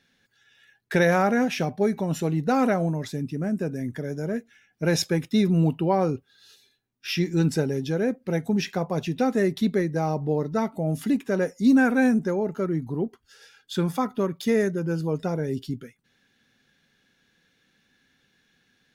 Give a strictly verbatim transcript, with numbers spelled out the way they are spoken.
Crearea și apoi consolidarea unor sentimente de încredere, respectiv mutual și înțelegere, precum și capacitatea echipei de a aborda conflictele inerente oricărui grup, sunt factori cheie de dezvoltare a echipei.